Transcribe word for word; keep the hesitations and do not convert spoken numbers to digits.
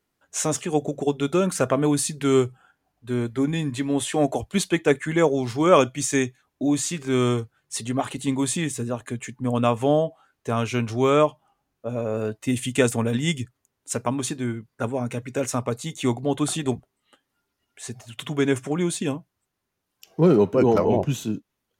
S'inscrire au concours de dunk, ça permet aussi de de donner une dimension encore plus spectaculaire aux joueurs et puis c'est aussi de c'est du marketing aussi, c'est-à-dire que tu te mets en avant, tu es un jeune joueur, euh, tu es efficace dans la ligue, ça permet aussi de d'avoir un capital sympathie qui augmente aussi, donc c'est tout, tout bénef pour lui aussi, hein. Ouais, en, Ouais, en- en clairement. plus,